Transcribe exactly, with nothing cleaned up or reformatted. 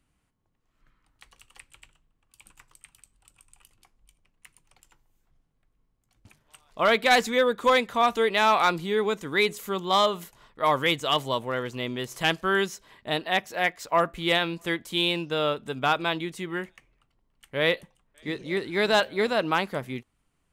Alright guys, we are recording Koth right now. I'm here with Raids for Love, or Raids of Love, whatever his name is, Tempers, and X X R P M thirteen, the the Batman YouTuber, right? You're you're you're that you're that Minecraft YouTuber.